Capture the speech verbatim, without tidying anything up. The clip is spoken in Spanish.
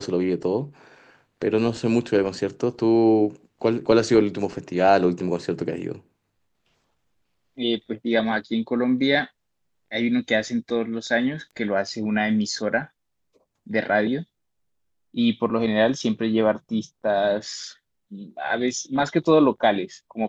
se lo vi de todo, pero no sé mucho de conciertos. ¿Tú, cuál, cuál ha sido el último festival o último concierto que has ido? Eh, pues digamos, aquí en Colombia hay uno que hacen todos los años, que lo hace una emisora de radio y por lo general siempre lleva artistas, mm, a veces más que todo locales, como